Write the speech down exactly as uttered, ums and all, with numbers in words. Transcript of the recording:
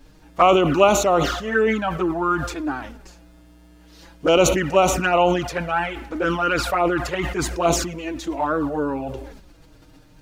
Father, bless our hearing of the word tonight. Let us be blessed not only tonight, but then let us, Father, take this blessing into our world.